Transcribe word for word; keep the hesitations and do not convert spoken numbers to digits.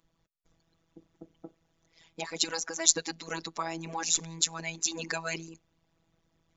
Я хочу рассказать, что ты дура тупая, не можешь мне ничего найти, не говори.